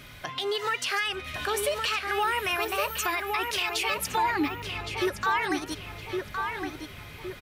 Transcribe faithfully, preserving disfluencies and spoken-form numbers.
I need more time. Go save Cat Noir, Marinette. But I can't transform. You are Lady. You are Lady.